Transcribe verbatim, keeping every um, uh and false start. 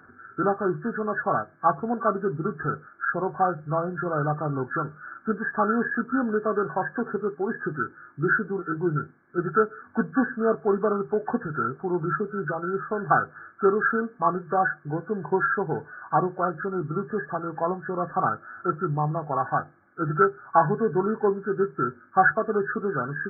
এলাকায় উত্তেজনা ছড়ায়। আক্রমণকারীদের বিরুদ্ধে সরব হয় নয়নজোড়া এলাকার লোকজন, কিন্তু স্থানীয় সিপিএম নেতাদের হস্তক্ষেপে পরিস্থিতি বেশি দূর এগোয়নি। এদিকে কুদ্দুস মিয়ার পরিবারের পক্ষ থেকে পুরো বিষয়টি জানিয়ে সন্ধ্যায় কেরোসিন, মানিক দাস, গৌতম ঘোষ সহ আরো কয়েকজনের বিরুদ্ধে স্থানীয় কলমচৌড়া থানায় একটি মামলা করা হয়। এদিকে আহত দলীয় কর্মীকে দেখতে হাসপাতালে ছুটে যান